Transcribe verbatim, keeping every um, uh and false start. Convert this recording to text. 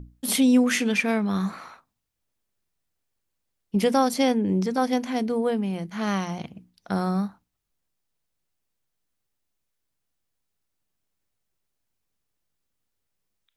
去医务室的事儿吗？你这道歉，你这道歉态度未免也太……嗯，